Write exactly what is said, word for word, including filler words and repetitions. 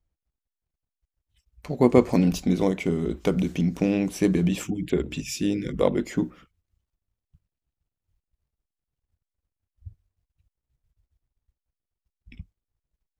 Pourquoi pas prendre une petite maison avec euh, table de ping-pong, tu sais, baby-foot, euh, piscine, euh, barbecue.